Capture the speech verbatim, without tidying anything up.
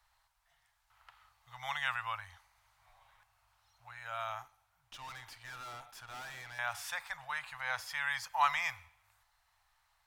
Good morning, everybody. We are joining together today in our second week of our series, I'm In.